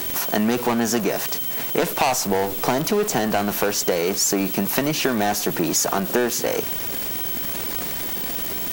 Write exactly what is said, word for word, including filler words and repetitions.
and make one as a gift. If possible, plan to attend on the first day so you can finish your masterpiece on Thursday.